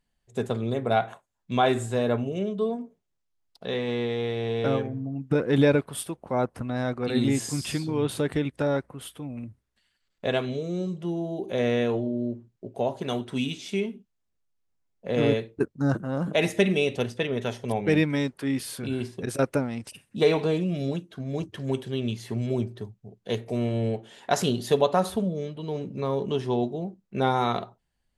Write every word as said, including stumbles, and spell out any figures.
Tentando lembrar. Mas era mundo. É, o é, mundo, ele era custo quatro, né? Agora ele continuou, Isso. só que ele tá custo um. Era mundo. É, o, o Cork, não, o Twitch. Eu- É, Aham. era experimento, era experimento, acho que o nome. Experimento isso, Isso. exatamente. E aí eu ganhei muito, muito, muito no início, muito. É com. Assim, se eu botasse o mundo no, no, no jogo, na.